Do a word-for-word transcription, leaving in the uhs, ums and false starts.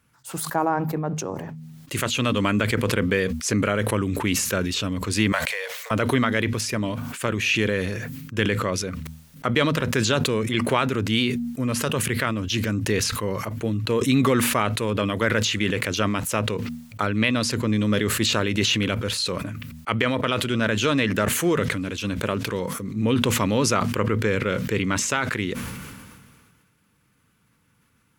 su scala anche maggiore. Ti faccio una domanda che potrebbe sembrare qualunquista, diciamo così, ma, che, ma da cui magari possiamo far uscire delle cose. Abbiamo tratteggiato il quadro di uno stato africano gigantesco, appunto, ingolfato da una guerra civile che ha già ammazzato, almeno secondo i numeri ufficiali, diecimila persone. Abbiamo parlato di una regione, il Darfur, che è una regione peraltro molto famosa proprio per, per i massacri.